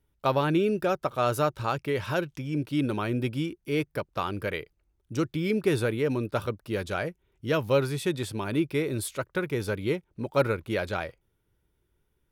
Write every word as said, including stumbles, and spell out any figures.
قوانین کا تقاضا تھا کہ ہر ٹیم کی نمائندگی ایک کپتان کرے، جو ٹیم کے ذریعے منتخب کیا جائے یا ورزش جسمانی کے انسٹرکٹر کے ذریعے مقرر کیا جائے۔